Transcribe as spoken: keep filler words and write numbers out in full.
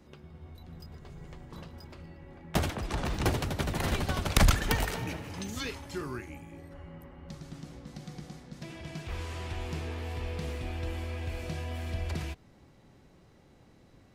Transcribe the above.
Victory!